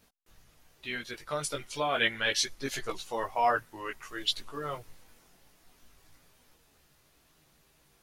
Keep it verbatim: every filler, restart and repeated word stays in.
Due to the constant flooding makes it difficult for hardwood trees to grow.